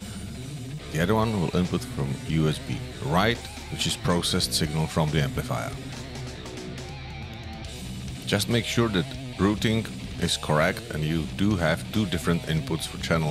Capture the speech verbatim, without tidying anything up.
The other one will input from U S B, right, which is processed signal from the amplifier. Just make sure that routing is correct and you do have two different inputs for channel